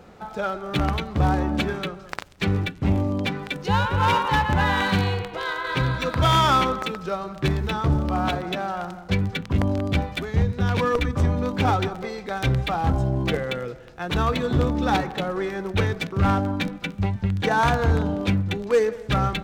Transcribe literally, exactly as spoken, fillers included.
Turn around by you. Jump on the frying pan. You're bound to jump in a fire. When I were with you, look how you're big and fat, girl. And now you look like a rain wet brat. Y'all away from